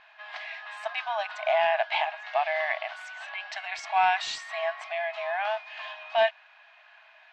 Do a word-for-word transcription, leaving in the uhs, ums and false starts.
Some people like to add a pat of butter and seasoning to their squash, sans marinara, but